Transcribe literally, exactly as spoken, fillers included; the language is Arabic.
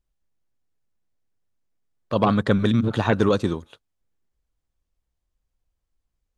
طبعا مكملين معاك لحد دلوقتي دول؟